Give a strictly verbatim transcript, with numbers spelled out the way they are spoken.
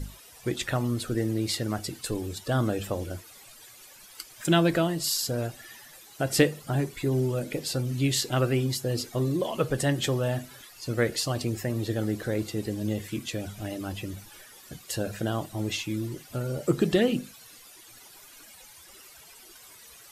which comes within the Cinematic Tools download folder. For now though guys, uh, that's it. I hope you'll uh, get some use out of these. There's a lot of potential there. Some very exciting things are going to be created in the near future, I imagine. But uh, for now, I wish you uh, a good day.